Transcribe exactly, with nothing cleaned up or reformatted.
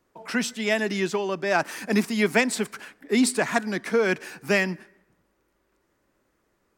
Christianity is all about. And if the events of Easter hadn't occurred, then